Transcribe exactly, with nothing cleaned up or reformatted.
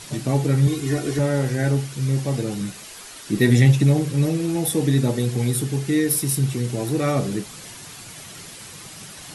e tal, pra mim já, já, já era o meu padrão, né? E teve gente que não, não, não soube lidar bem com isso porque se sentiu enclausurado.